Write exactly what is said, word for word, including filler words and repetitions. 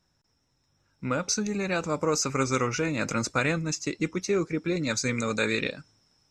Мы обсудили ряд вопросов разоружения, транспарентности и путей укрепления взаимного доверия.